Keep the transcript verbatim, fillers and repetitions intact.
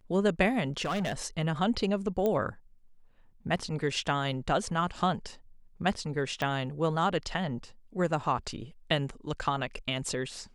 Will the Baron join us in a hunting of the boar? Metzengerstein does not hunt. Metzengerstein will not attend, were the haughty and laconic answers.